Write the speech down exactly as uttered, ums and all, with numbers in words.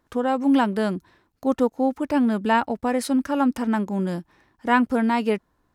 डाक्टरा बुंलांदों, गथ'खौ फोथांनोब्ला अपारेसन खालामथारनांगौनो, रांफोर नागिर।